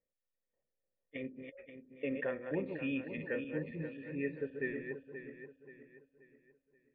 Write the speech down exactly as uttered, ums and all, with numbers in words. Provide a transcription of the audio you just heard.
En, en Cancún sí, en Cancún sí, sí es este,